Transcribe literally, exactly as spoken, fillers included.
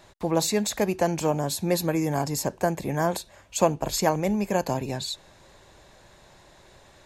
Poblacions que habiten zones més meridionals i septentrionals són parcialment migratòries.